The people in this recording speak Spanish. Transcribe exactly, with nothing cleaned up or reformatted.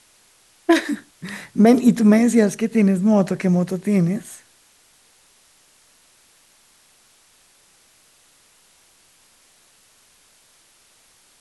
Ven, y tú me decías que tienes moto, ¿qué moto tienes?